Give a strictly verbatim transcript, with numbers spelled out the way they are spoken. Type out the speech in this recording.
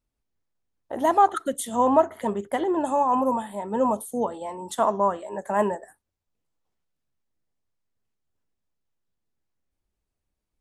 لا، ما اعتقدش. هو مارك كان بيتكلم ان هو عمره ما هيعمله مدفوع، يعني ان شاء الله، يعني نتمنى ده.